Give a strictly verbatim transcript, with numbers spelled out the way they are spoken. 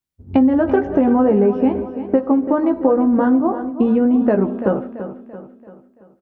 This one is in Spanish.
En el otro extremo del eje se compone por un mango y un interruptor.